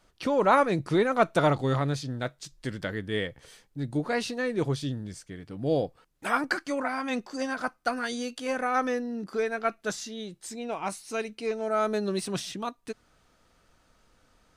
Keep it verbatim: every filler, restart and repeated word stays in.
今日ラーメン食えなかったからこういう話になっちゃってるだけで、で誤解しないでほしいんですけれども、なんか今日ラーメン食えなかったな、家系ラーメン食えなかったし、次のあっさり系のラーメンの店も閉まって